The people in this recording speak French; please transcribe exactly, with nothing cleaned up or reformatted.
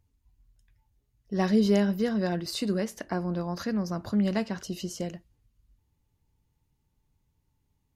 La rivière vire vers le sud-ouest avant de rentrer dans un premier lac artificiel.